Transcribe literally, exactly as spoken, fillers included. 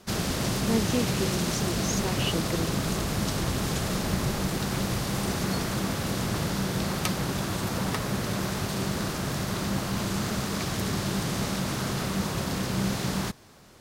найди фильм с Сашей Грей.